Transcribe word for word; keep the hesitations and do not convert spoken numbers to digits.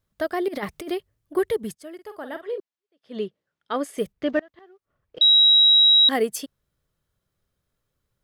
ଗତକାଲି ରାତିରେ ଗୋଟେ ବିଚଳିତ କଲା ଭଳି ଦେଖିଲି, ଆଉ ସେତେବେଳଠାରୁ ଏ ବାହାରିଛି।